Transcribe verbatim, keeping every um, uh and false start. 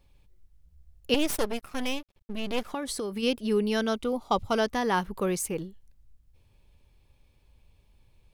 এই ছবিখনে বিদেশৰ ছ'ভিয়েট ইউনিয়নতো সফলতা লাভ কৰিছিল।